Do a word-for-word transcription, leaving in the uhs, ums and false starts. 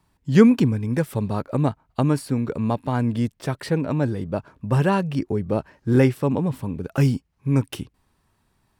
ꯌꯨꯝꯒꯤ ꯃꯅꯤꯡꯗ ꯐꯝꯕꯥꯛ ꯑꯃ ꯑꯃꯁꯨꯡ ꯃꯄꯥꯟꯒꯤ ꯆꯥꯛꯁꯪ ꯑꯃ ꯂꯩꯕ ꯚꯔꯥꯒꯤ ꯑꯣꯏꯕ ꯂꯩꯐꯝ ꯑꯃ ꯐꯪꯕꯗ ꯑꯩ ꯉꯛꯈꯤ꯫